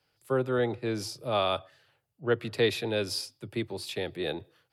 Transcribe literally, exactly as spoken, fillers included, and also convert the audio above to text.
furthering his uh, reputation as the people's champion.